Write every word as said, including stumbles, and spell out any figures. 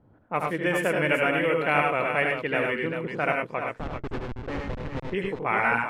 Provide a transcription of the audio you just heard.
افریدی صاحب مهرباني وکړه په فایل کې له اورېدونکو سره په پښتو کې په اړه